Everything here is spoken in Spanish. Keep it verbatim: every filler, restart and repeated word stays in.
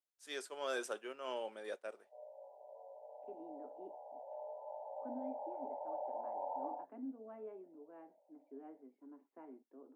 Sí, es como desayuno o media tarde. Qué lindo. Y cuando decías de las aguas termales, ¿no? Acá en Uruguay hay un lugar, una ciudad que se llama Salto,